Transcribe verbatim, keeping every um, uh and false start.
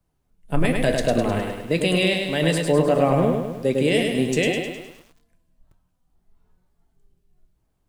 हमें टच करना है। देखेंगे मैंने स्क्रॉल कर रहा हूँ, देखिए नीचे